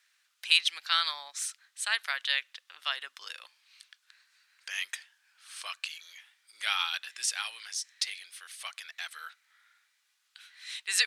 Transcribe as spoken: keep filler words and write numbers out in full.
Paige McConnell's side project, Vita Blue. Thank fucking God. This album has taken for fucking ever. Does it